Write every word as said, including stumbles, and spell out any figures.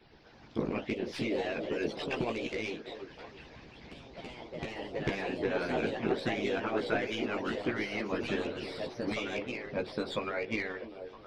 I don't know if you can see that, but it's twenty-eight. And uh, you'll see uh, house I D number three, which is me. That's this one right here.